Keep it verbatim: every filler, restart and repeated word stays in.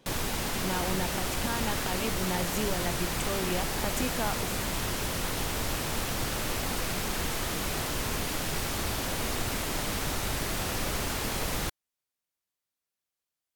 na unapatikana karibu na ziwa la Victoria katika